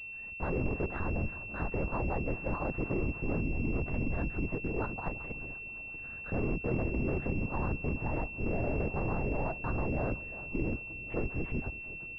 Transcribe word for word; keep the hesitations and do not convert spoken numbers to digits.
但是其实他他最后关的时候，其实是你的成长其实一万块钱，所以真的是有情况，你才来接，然后我然后我你就继续。